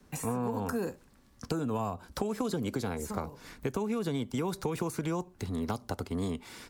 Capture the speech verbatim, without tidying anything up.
すごく、うんというのは、投票所に行くじゃないですか。で、投票所に行って、よし、投票するよっていう風になった時に、